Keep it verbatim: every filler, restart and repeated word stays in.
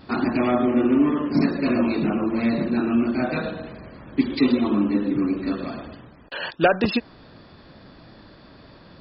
አካባቢውን ሰከነ ሁኔታ ነው ማየትና መመካከር ብቸኛው መንገድ ሊሆን ይገባል። ለአዲስ